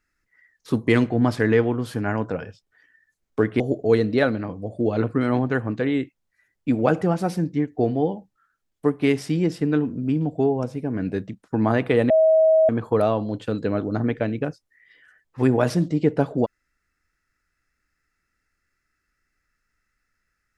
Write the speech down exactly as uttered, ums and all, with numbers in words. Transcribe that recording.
supieron cómo hacerle evolucionar otra vez. Porque hoy en día, al menos, vos jugás los primeros Monster Hunter y igual te vas a sentir cómodo porque sigue siendo el mismo juego básicamente. Tipo, por más de que hayan mejorado mucho el tema de algunas mecánicas, pues igual sentí que estás jugando